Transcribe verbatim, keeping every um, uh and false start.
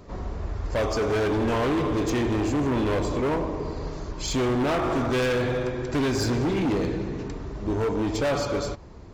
față de noi, de cei din jurul nostru, și un act de trezvie duhovnicească